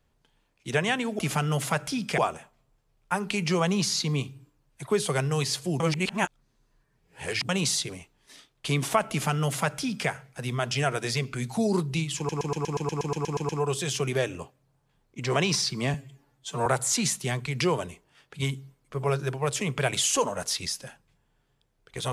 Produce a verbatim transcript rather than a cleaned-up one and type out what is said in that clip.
I iraniani uguali fanno fatica uguale, anche i giovanissimi, è questo che a noi sfugge, i giovanissimi, che infatti fanno fatica ad immaginare ad esempio i curdi sul loro stesso livello. I giovanissimi eh, sono razzisti, anche i giovani, perché le popolazioni imperiali sono razziste.